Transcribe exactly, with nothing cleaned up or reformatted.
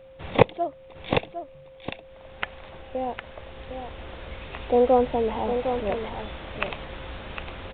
Go. Go. Yeah. Yeah. Don't go inside the house. Don't go inside the house. Yeah.